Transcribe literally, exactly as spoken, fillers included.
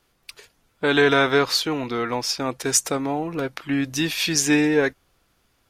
Elle est la version de l'Ancien Testament la plus diffusée à